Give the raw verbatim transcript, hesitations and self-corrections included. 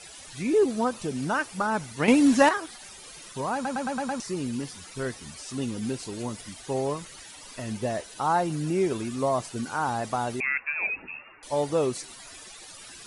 Do you want to knock my brains out? Well, I've, I've, I've seen Missus Perkins sling a missile once before, and that I nearly lost an eye by the... Although...